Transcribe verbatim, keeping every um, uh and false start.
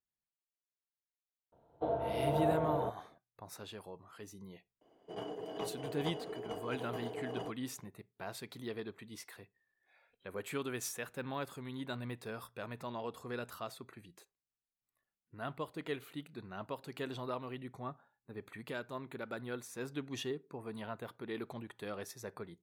Évidemment, pensa Jérôme, résigné. Il se douta vite que le vol d'un véhicule de police n'était pas ce qu'il y avait de plus discret. La voiture devait certainement être munie d'un émetteur permettant d'en retrouver la trace au plus vite. N'importe quel flic de n'importe quelle gendarmerie du coin n'avait plus qu'à attendre que la bagnole cesse de bouger pour venir interpeller le conducteur et ses acolytes.